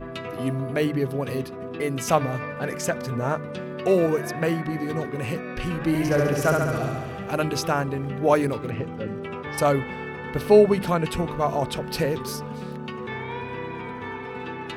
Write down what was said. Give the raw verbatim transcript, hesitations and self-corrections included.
that you maybe have wanted in summer and accepting that, or it's maybe that you're not going to hit P Bs over December and understanding why you're not going to hit them. So before we kind of talk about our top tips,